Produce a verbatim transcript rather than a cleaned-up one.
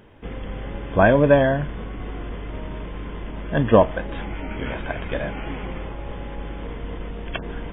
Fly over there and drop it. You just have to get in.